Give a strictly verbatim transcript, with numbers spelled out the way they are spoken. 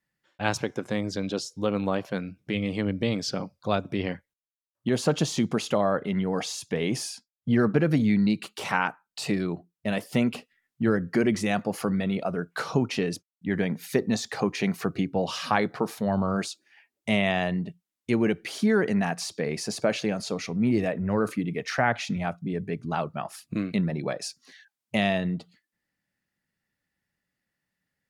aspect of things and just living life and being a human being. So glad to be here. You're such a superstar in your space. You're a bit of a unique cat too. And I think you're a good example for many other coaches. You're doing fitness coaching for people, high performers. And it would appear in that space, especially on social media, that in order for you to get traction, you have to be a big loudmouth mm. in many ways. And